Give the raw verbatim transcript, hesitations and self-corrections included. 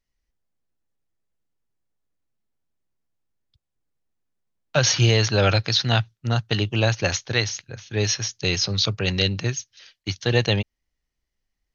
Así es, la verdad que es una, unas películas, las tres, las tres este, son sorprendentes. La historia también